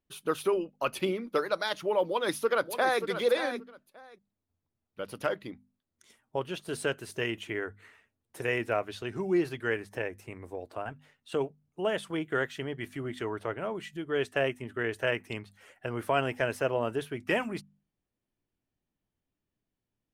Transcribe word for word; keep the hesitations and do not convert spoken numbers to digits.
they're still a team. They're in a match one-on-one. They still got a tag to get in. That's a tag team. Well, just to set the stage here, today's obviously who is the greatest tag team of all time. So last week, or actually maybe a few weeks ago, we were talking, oh, we should do greatest tag teams, greatest tag teams. And we finally kind of settled on this week. Then we